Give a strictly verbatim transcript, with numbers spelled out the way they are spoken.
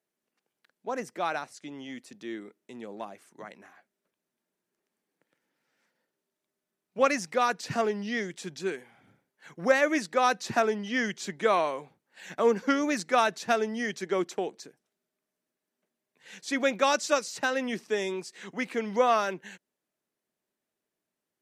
What is God asking you to do in your life right now? What is God telling you to do? Where is God telling you to go? And who is God telling you to go talk to? See, when God starts telling you things, we can run.